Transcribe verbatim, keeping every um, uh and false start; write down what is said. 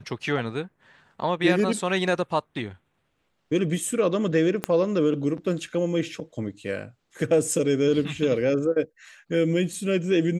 Çok iyi oynadı. Ama bir yerden Devirip sonra yine de patlıyor. böyle bir sürü adamı devirip falan da böyle gruptan çıkamama iş çok komik ya. Galatasaray'da öyle bir şey var. Galatasaray e, Manchester United evinde